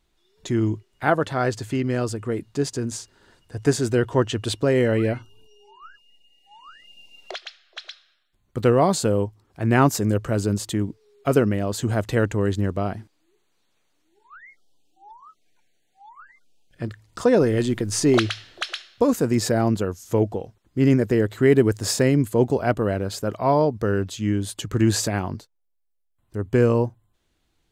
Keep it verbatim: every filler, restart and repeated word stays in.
to advertise to females at great distance that this is their courtship display area. But they're also announcing their presence to other males who have territories nearby. And clearly, as you can see, both of these sounds are vocal, meaning that they are created with the same vocal apparatus that all birds use to produce sound: their bill,